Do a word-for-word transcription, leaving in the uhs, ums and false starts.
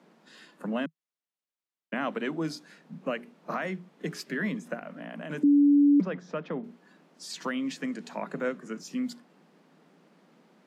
from land now, but it was like, I experienced that, man. And it seems like such a strange thing to talk about because it seems